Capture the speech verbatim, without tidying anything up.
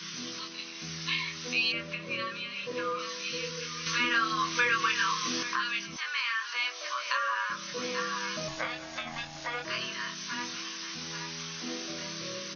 Sí, es que sí da miedito. Pero, pero bueno, a ver si se me hace puta, puta, caídas.